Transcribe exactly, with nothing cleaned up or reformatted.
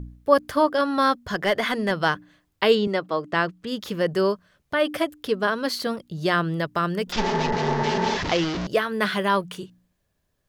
ꯄꯣꯠꯊꯣꯛ ꯑꯃ ꯐꯒꯠꯍꯟꯅꯕ ꯑꯩꯅ ꯄꯥꯎꯇꯥꯛ ꯄꯤꯈꯤꯕꯗꯨ ꯄꯥꯏꯈꯠꯈꯤꯕ ꯑꯃꯁꯨꯡ ꯌꯥꯝꯅ ꯄꯥꯝꯅꯈꯤꯕ꯫ ꯑꯩ ꯌꯥꯝꯅ ꯍꯔꯥꯎꯈꯤ꯫